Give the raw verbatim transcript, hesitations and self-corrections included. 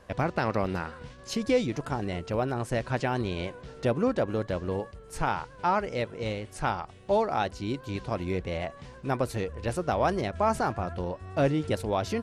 拍当中呢，期间预祝看呢，这晚能在卡江呢 w w w 点 r f a 点 o r g 地图的月边，那不错，这是台湾呢八三八多，而你就是我新。